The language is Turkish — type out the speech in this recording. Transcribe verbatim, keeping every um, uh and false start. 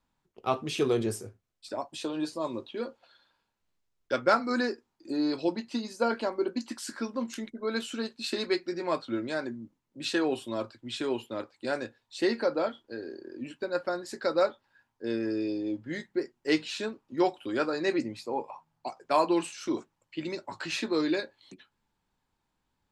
altmış yıl öncesi. İşte altmış yıl öncesini anlatıyor. Ya ben böyle e, Hobbit'i izlerken böyle bir tık sıkıldım. Çünkü böyle sürekli şeyi beklediğimi hatırlıyorum. Yani bir şey olsun artık, bir şey olsun artık. Yani şey kadar, e, Yüzüklerin Efendisi kadar e, büyük bir action yoktu. Ya da ne bileyim işte o, daha doğrusu şu, filmin akışı böyle